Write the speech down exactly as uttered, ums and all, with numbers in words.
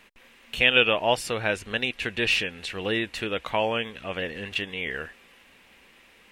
Canada also has many traditions related to the calling of an engineer.